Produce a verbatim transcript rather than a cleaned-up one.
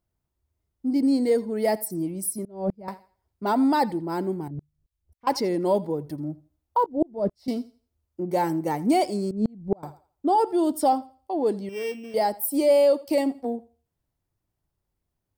Ndị niile hụrụ ya tinyere isi n'ọhịa, ma mmadụ ma anụmanụ. Ha chere na ọ bụ ọdụm. Ọ bụ ụbọchị nganga nye ịnyịnya ibu a. N'obi ụtọ, o weliri elu ya tie oke mkpu.